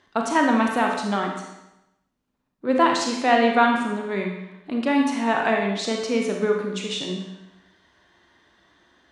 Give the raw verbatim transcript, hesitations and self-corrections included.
I'll tell them myself tonight." With that she fairly ran from the room, and going to her own shed tears of real contrition.